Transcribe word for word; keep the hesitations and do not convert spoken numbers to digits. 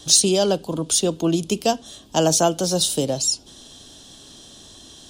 denuncia la corrupció política a les altes esferes.